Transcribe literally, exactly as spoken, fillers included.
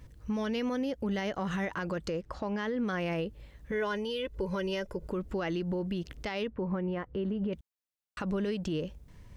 মনে মনে ওলাই অহাৰ আগতে খঙাল মায়াই ৰণীৰ পোহনীয়া কুকুৰ পোৱালি ববীক তাইৰ পোহনীয়া এলিগেটৰ খাবলৈ দিয়ে।